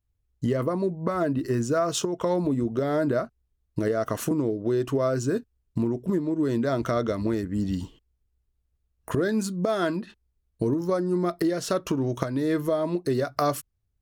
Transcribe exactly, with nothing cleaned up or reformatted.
Yava mu bbandi ezaasookawo mu Uganda nga yaakafuna obwetwaze mu lukumi mu lwenda nkaaga mu ebiri. Cranes Band oluvannyuma eyasatuluuka n'evaamu eya Africa